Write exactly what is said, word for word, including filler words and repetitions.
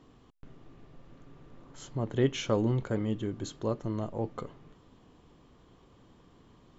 смотреть шалун комедию бесплатно на окко